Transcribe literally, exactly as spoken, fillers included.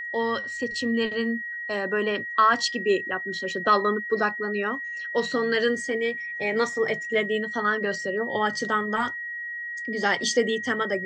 o seçimlerin e, böyle ağaç gibi yapmışlar, işte dallanıp budaklanıyor. O sonların seni e, nasıl etkilediğini falan gösteriyor. O açıdan da güzel, işlediği tema da